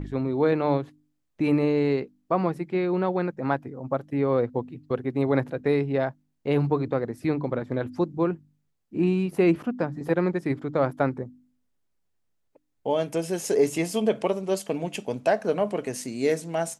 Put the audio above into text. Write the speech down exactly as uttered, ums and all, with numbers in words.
que son muy buenos. Tiene, vamos a decir que una buena temática, un partido de hockey, porque tiene buena estrategia, es un poquito agresivo en comparación al fútbol y se disfruta, sinceramente se disfruta bastante. O entonces, eh, si es un deporte entonces con mucho contacto, ¿no? Porque si es más